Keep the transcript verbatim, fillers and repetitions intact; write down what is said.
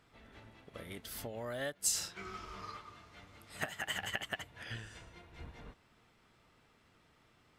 Wait for it.